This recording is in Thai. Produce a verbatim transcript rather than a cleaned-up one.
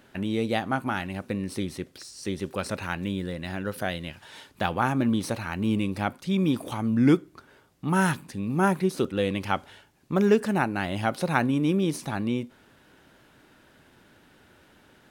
อันนี้เยอะแยะมากมายนะครับเป็นสี่สิบ สี่สิบกว่าสถานีเลยนะฮะรถไฟเนี่ยแต่ว่ามันมีสถานีนึงครับที่มีความลึกมากถึงมากที่สุดเลยนะครับมันลึกขนาดไหนครับสถานีนี้มีสถานี